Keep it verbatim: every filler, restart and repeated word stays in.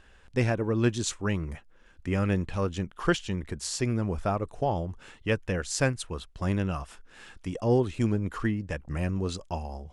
They had a religious ring. The unintelligent Christian could sing them without a qualm, yet their sense was plain enough, the old human creed that man was all.